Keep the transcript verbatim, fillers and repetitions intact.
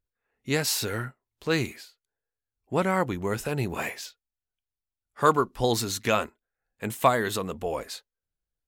"Yes, sir, please. What are we worth anyways?" Herbert pulls his gun and fires on the boys.